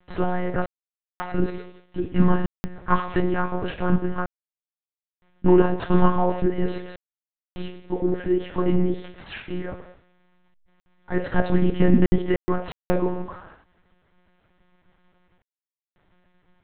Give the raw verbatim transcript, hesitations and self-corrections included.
Zwei Geilen, die immerhin achtzehn Jahre bestanden hat. Nur ein Trümmerhaufen ist, die beruflich vor dem Nichts stehe. Als Katholikin bin ich der Überzeugung,